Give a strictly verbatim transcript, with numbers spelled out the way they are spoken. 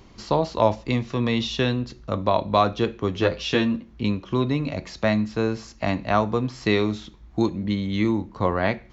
Source of information about budget projection, including expenses and album sales, would be you, correct?